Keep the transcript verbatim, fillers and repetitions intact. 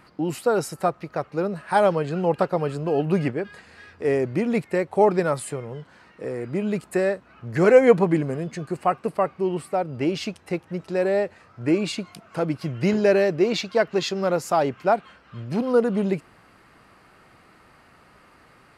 Uluslararası tatbikatların her amacının ortak amacında olduğu gibi e, birlikte koordinasyonun, e, birlikte görev yapabilmenin, çünkü farklı farklı uluslar değişik tekniklere, değişik tabii ki dillere, değişik yaklaşımlara sahipler. Bunları birlikte